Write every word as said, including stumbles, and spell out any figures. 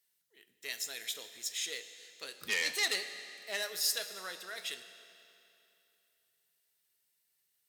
Dan Snyder's still a piece of shit, but yeah. It did it, and that was a step in the right direction.